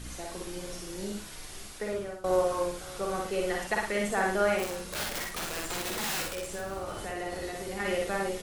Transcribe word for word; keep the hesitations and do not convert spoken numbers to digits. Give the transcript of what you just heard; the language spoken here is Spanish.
se ha cumplido sin mí, pero como que no estás pensando en las cosas, eso, o sea, las relaciones abiertas